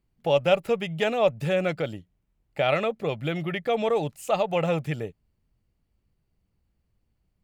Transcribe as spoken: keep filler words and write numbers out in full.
ପଦାର୍ଥ ବିଜ୍ଞାନ ଅଧ୍ୟୟନ କଲି, କାରଣ ପ୍ରୋବ୍ଲେମଗୁଡ଼ିକ ମୋର ଉତ୍ସାହ ବଢ଼ାଉଥିଲେ।